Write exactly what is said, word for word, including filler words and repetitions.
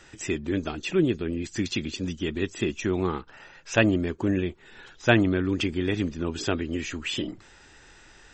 제 눈당 치료니도 뉴스치기 신디 예배체 중앙 산님의 군리 산님의 룽지기 레림디 노브삼백 육십신